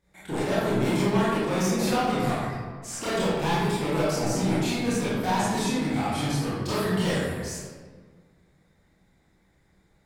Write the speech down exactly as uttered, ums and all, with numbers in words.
We have a major marketplace in shopping cart. Schedule package pickups and see your cheapest and fastest shipping options from different carriers.